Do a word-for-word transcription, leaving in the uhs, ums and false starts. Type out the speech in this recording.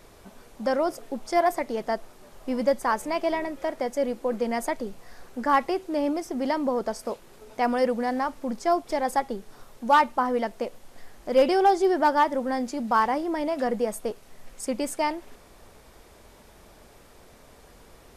दररोज उपचारासाठी येतात। विविध चाचण्या केल्यानंतर त्याचे रिपोर्ट देण्यासाठी घाटीत नेहमीच विलंब होत असतो। त्यामुळे रुग्णांना पुढच्या उपचारासाठी वाट पाहावी लागते। रेडिओलॉजी विभागात रुग्णांची बाराही महिने गर्दी असते। CT scan